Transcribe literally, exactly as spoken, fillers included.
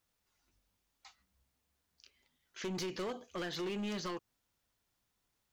Fins i tot les línies del